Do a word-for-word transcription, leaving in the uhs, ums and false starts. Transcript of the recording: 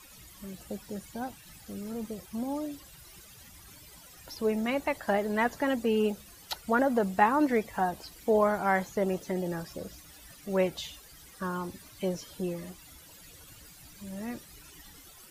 and pick this up a little bit more. So we made that cut, and that's going to be one of the boundary cuts for our semitendinosus, which um, is here. All right.